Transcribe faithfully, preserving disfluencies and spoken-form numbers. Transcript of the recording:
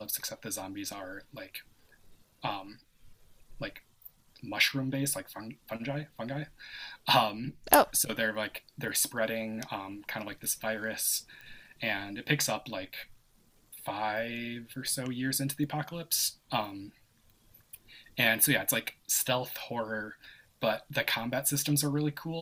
except the zombies are like, um, like mushroom based, like fun- fungi, fungi. Um, oh. So they're like they're spreading, um, kind of like this virus, and it picks up like five or so years into the apocalypse. Um, and so yeah, it's like stealth horror, but the combat systems are really cool.